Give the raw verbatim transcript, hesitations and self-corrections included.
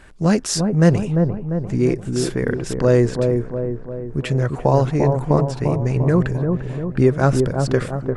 Lights many, the eighth sphere displays to, which in their quality and quantity may noted be of aspects different.